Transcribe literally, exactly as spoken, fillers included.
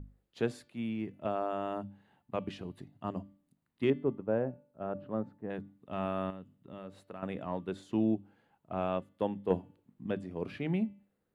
českí uh, Babišovci. Áno. Tieto dve uh, členské uh, uh, strany ALDE sú uh, v tomto medzi horšími.